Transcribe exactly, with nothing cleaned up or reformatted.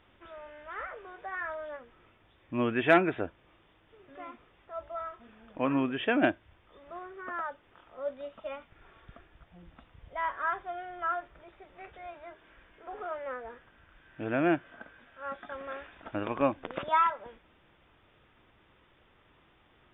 Nudişe hangisi? O Nudişe mi? Bu ha, Nudişe. Asamın Nudişe de bu konuda. Öyle mi? Asama. Hadi bakalım. Yavrum.